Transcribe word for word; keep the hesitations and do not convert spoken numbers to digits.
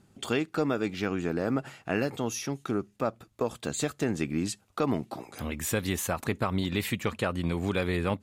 comme avec Jérusalem, l'attention que le pape porte à certaines églises comme Hong Kong. Xavier Sartre est parmi les futurs cardinaux, vous l'avez entendu.